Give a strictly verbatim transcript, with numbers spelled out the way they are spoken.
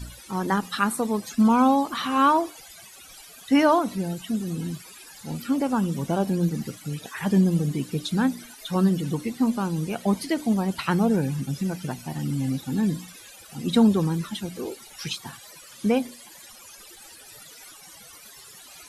어, not possible tomorrow. How? 돼요, 돼요, 충분히. 뭐 상대방이 못 알아듣는 분도 있고 알아듣는 분도 있겠지만 저는 좀 높이 평가하는 게 어찌됐건 간에 단어를 한번 생각해봤다라는 면에서는 어, 이 정도만 하셔도 굿이다. 네.